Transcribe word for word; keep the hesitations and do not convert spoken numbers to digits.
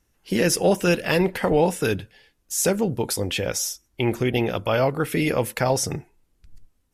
He has authored and co-authored several books on chess, including a biography of Carlsen.